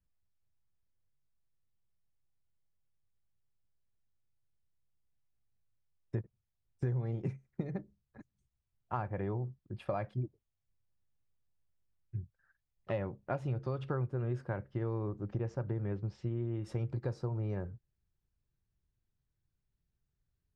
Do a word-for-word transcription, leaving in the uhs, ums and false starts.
Ser, ser ruim. Ah, cara, eu vou te falar que. É, eu- assim, eu tô te perguntando isso, cara, porque eu, eu queria saber mesmo se, se é implicação minha.